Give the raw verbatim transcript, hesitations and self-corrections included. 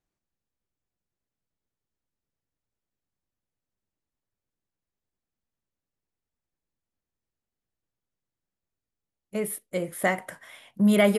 Es exacto. Mira, yo